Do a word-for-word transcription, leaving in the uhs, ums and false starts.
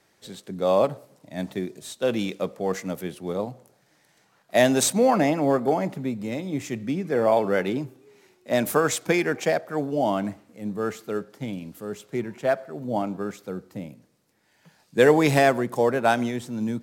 To God and to study a portion of his will. And this morning we're going to begin, you should be there already, in First Peter chapter one in verse thirteen. First Peter chapter one verse thirteen. There we have recorded, I'm using the New